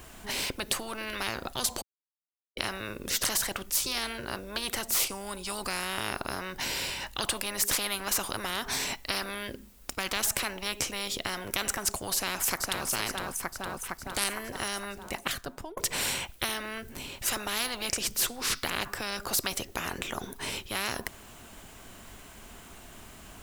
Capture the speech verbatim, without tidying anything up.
Methoden mal ausprobieren. Ähm, Stress reduzieren, äh, Meditation, Yoga, ähm, autogenes Training, was auch immer, ähm, weil das kann wirklich ein ähm, ganz, ganz großer Faktor, Faktor sein. Faktor, Faktor, Faktor, Dann ähm, der achte Punkt, ähm, vermeide wirklich zu starke Kosmetikbehandlung. Ja,